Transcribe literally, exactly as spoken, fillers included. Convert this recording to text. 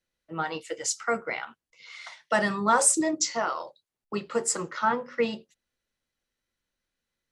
money for this program. But unless and until we put some concrete